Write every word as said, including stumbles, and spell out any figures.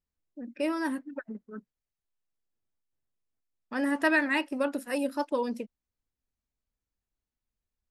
اوكي، وانا هتابع برضه. وانا هتابع معاكي برضو في اي خطوة وانتي